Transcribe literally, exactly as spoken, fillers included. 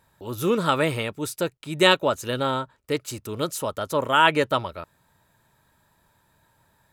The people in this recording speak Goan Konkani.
अजून हांवें हें पुस्तक कित्याक वाचलें ना तें चिंतूनच स्वताचो राग येता म्हाका.